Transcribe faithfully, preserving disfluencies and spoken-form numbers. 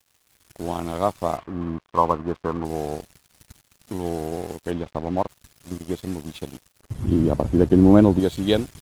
quan agafa i troba, diguéssim, que ell ja estava mort, diguéssim, el deixa allí. I a partir d'aquell moment, el dia següent,